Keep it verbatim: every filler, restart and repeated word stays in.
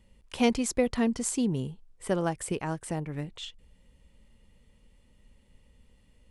"Can't he spare time to see me?" said Alexey Alexandrovitch.